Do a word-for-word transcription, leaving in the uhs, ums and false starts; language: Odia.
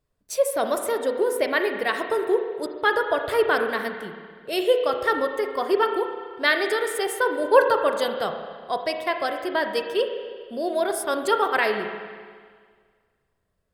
କିଛି ସମସ୍ୟା ଯୋଗୁଁ ସେମାନେ ଗ୍ରାହକଙ୍କୁ ଉତ୍ପାଦ ପଠାଇ ପାରୁନାହାନ୍ତି, ଏହି କଥା ମୋତେ କହିବାକୁ ମ୍ୟାନେଜର ଶେଷ ମୁହୂର୍ତ୍ତ ପର୍ଯ୍ୟନ୍ତ ଅପେକ୍ଷା କରିଥିବା ଦେଖି ମୁଁ ମୋର ସଂଯମ ହରାଇଲି।